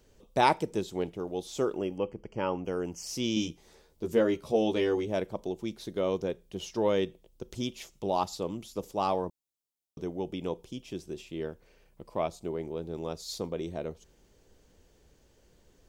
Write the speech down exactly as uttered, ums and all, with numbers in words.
back at this winter, we'll certainly look at the calendar and see the very cold air we had a couple of weeks ago that destroyed the peach blossoms, the flower. There will be no peaches this year across New England unless somebody had a